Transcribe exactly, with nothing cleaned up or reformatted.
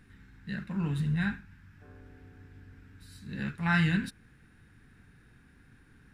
ya perlu, sehingga klien